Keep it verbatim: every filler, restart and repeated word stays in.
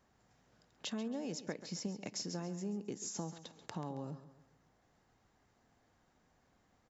China is practicing exercising its soft power.